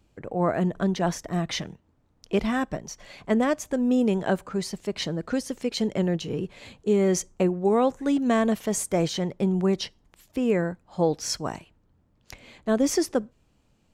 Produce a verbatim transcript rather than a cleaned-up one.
or an unjust action. It happens. And that's the meaning of crucifixion. The crucifixion energy is a worldly manifestation in which fear holds sway. Now, this is the